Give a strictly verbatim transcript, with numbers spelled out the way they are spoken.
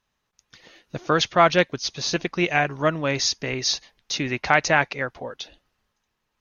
The first project would specifically add runway space to the Kai Tak Airport.